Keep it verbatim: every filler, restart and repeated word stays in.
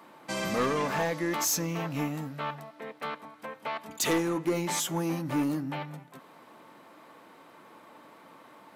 Merle Haggard singing, tailgate swinging,